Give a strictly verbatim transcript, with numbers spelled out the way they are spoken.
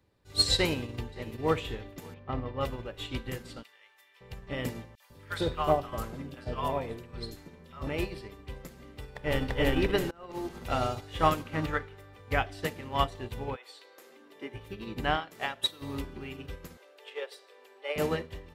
sing and worship on the level that she did Sunday. And Chris Cawthon, as always, was amazing. And, and even though uh, Sean Kendrick got sick and lost his voice, did he not absolutely just nail it